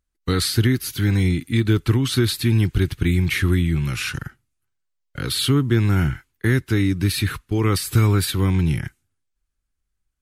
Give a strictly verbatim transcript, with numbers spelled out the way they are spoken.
Посредственный и до трусости непредприимчивый юноша. Особенно это и до сих пор осталось во мне.